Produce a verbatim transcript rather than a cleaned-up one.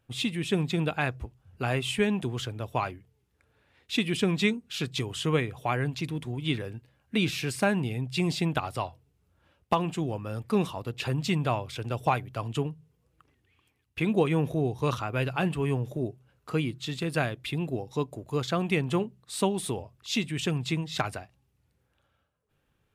戏剧圣经的 app 来宣读神的话语。戏剧圣经是九十位华人基督徒艺人历时三年精心打造，帮助我们更好地沉浸到神的话语当中。苹果用户和海外的安卓用户可以直接在苹果和谷歌商店中搜索戏剧圣经下载。